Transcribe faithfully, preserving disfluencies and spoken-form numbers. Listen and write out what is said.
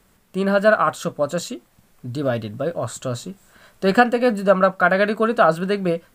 তিন হাজার আটশো পঁচাশি ডিভাইডেড বাই অষ্টআশি। তো এখান থেকে যদি আমরা কাটাকাটি করি তো আসবে দেখবে